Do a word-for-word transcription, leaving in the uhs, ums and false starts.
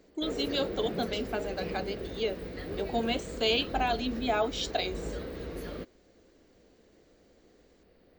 Inclusive, eu tô também fazendo academia. Eu comecei para aliviar o estresse.